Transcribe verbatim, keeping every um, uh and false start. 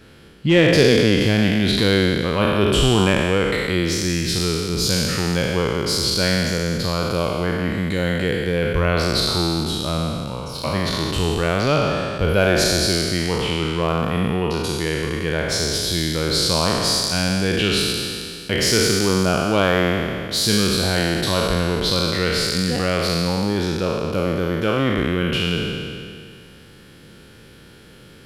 Yeah, technically you can. You can just go, like the Tor network is the sort of the central network that sustains that entire dark web. You can go and get their browser that's called, um, I think it's called Tor browser, but that is specifically what you would run in order to be able to get access to those sites, and they're just accessible in that way, similar to how you type in a website address in your yeah. browser normally as a www, but you enter it